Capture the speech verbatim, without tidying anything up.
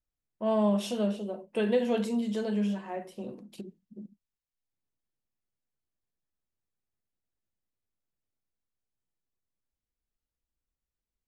哦，是的，是的，对，那个时候经济真的就是还挺挺，